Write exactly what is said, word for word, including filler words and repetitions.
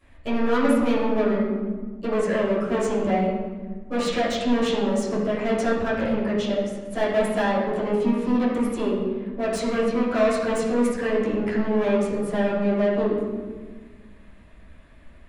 An enormous man and woman, it was early closing day, were stretched motionless with their heads on pocket handkerchiefs, side by side, within a few feet of the sea, while two or three gulls gracefully skirted the incoming waves and settled near their booth.